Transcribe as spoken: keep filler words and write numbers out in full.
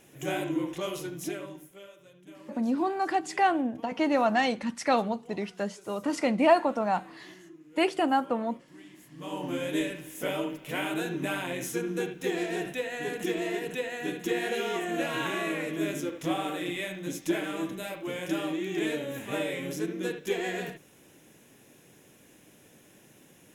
日本の価値観だけではない価値観を持っている人たちと確かに出会うことができたなと思って。